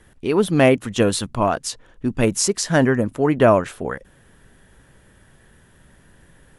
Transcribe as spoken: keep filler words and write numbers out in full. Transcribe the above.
It was made for Joseph Potts, who paid six hundred forty dollars for it.